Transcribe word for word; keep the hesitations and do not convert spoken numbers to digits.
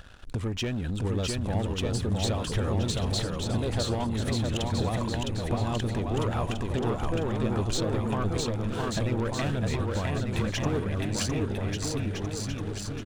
The Virginians were less involved in South Carolina, and they had long refused to go out. But now that they were out, they were pouring into the Southern Army, and they were animated by an extraordinary zeal.